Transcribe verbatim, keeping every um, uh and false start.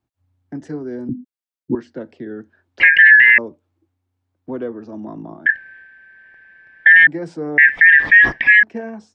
Until then, we're stuck here talking about whatever's on my mind. I guess, uh, podcast?